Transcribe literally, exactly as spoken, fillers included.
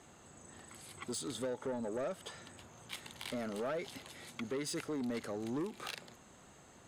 This is Velcro on the left and right. You basically make a loop